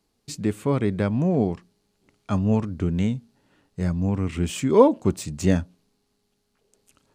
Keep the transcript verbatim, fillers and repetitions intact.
d'effort et d'amour, amour donné et amour reçu au quotidien.